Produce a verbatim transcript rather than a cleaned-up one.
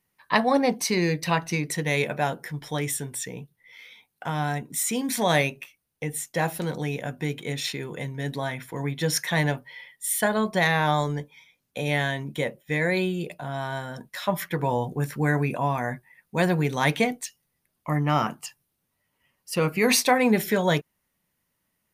I wanted to talk to you today about complacency. Uh, seems like it's definitely a big issue in midlife where we just kind of settle down and get very uh, comfortable with where we are, whether we like it or not. So if you're starting to feel like